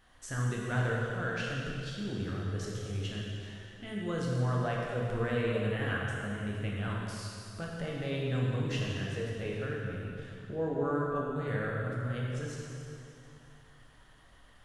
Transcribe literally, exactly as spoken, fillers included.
sounded rather harsh and peculiar on this occasion, and was more like the bray of an ass than anything else, but they made no motion as if they heard me, or were aware of my existence.